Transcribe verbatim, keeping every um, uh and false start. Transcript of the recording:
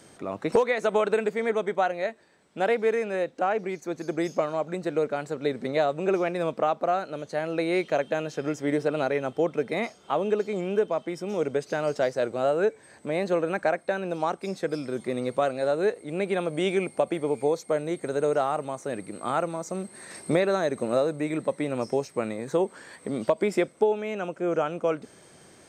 Okay okay அப்போ ஒரு ரெண்டு ஃபீமேல் பப்பி பாருங்க. நிறைய பேர் இந்த டாய் ப்ரீட்ஸ் வச்சுட்டு ப்ரீட் பண்ணணும் அப்படின்னு சொல்லிட்டு ஒரு கான்செப்ட்டில் இருப்பீங்க. அவங்களுக்கு வேண்டி நம்ம ப்ராப்பராக நம்ம சேனல்லையே கரெக்டான ஷெட்யூல்ஸ் வீடியோஸ் எல்லாம் நிறைய நான் போட்டிருக்கேன். அவங்களுக்கு இந்த பப்பீஸும் ஒரு பெஸ்ட்டான ஒரு சாய்ஸாக இருக்கும். அதாவது நம்ம ஏன் சொல்கிறேன்னா கரெக்டான இந்த மார்க்கிங் ஷெட்யூல் இருக்குது. நீங்கள் பாருங்கள், அதாவது இன்றைக்கி நம்ம பீகிள் பப்பி இப்போ போஸ்ட் பண்ணி கிட்டத்தட்ட ஒரு ஆறு மாதம் இருக்கும். ஆறு மாதம் மேலே தான் இருக்கும். அதாவது பீகிள் பப்பி நம்ம போஸ்ட் பண்ணி. ஸோ பப்பீஸ் எப்போவுமே நமக்கு ஒரு அன்குவாலிட்டி